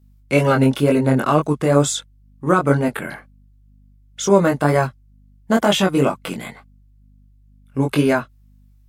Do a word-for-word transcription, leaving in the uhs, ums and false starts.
Englanninkielinen alkuteos Rubbernecker. Suomentaja Natasha Vilokkinen. Lukija